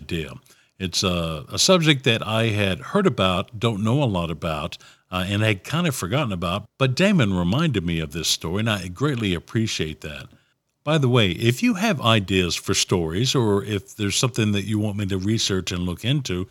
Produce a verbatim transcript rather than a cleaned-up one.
deal. It's a, a subject that I had heard about, don't know a lot about, uh, and had kind of forgotten about, but Damon reminded me of this story, and I greatly appreciate that. By the way, if you have ideas for stories, or if there's something that you want me to research and look into,